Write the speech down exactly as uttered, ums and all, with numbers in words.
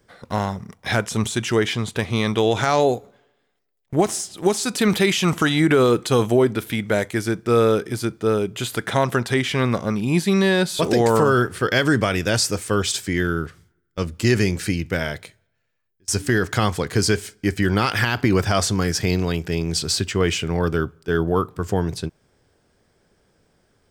um, had some situations to handle. How, what's, what's the temptation for you to, to avoid the feedback? Is it the, is it the, just the confrontation and the uneasiness? Well, I think or? for, for everybody, that's the first fear of giving feedback. It's the fear of conflict. Cause if, if you're not happy with how somebody's handling things, a situation or their, their work performance, and